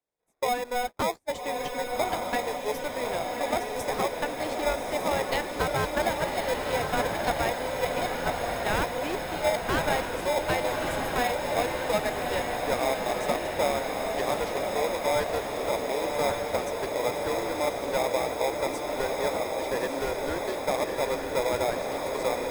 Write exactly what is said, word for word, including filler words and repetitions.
Bäume, auch sehr schön geschmückt und auch eine große Bühne. Thomas ist der hauptamtlich hier im C V J M, aber alle anderen, die hier gerade mit dabei sind, sind ja ehrenamtlich da. Wie viel Arbeit ist so eine Riesenfeier für euch zu organisieren? Wir haben am Samstag die Halle schon vorbereitet und am Montag ganze Dekorationen gemacht und da waren auch ganz viele ehrenamtliche Hände nötig. Da habe ich aber mittlerweile ein Team zusammen,